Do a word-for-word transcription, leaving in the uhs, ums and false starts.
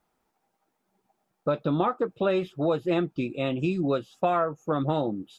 But the marketplace was empty, and he was far from homes.